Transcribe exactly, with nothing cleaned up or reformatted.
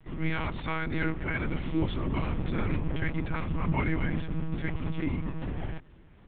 Me outside the aeroplane at the force of about um, twenty times my body weight, twenty G.